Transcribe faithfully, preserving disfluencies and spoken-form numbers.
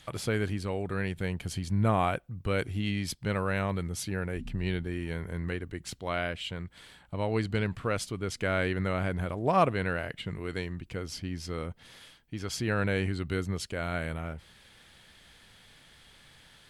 Not to say that he's old or anything, because he's not, but he's been around in the C R N A community and, and made a big splash. And I've always been impressed with this guy, even though I hadn't had a lot of interaction with him, because he's a, he's a C R N A who's a business guy. And I,